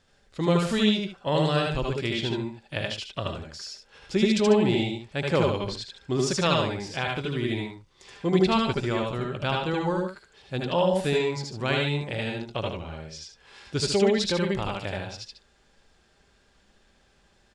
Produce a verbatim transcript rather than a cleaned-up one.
from our free online publication, Etched Onyx. Please join me and co-host Melissa Collings after the reading when we talk with the author about their work and all things writing and otherwise. The Story Discovery Podcast